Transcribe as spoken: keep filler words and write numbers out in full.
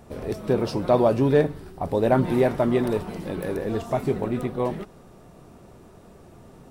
Este resultado ayude a poder ampliar también el, el, el espacio político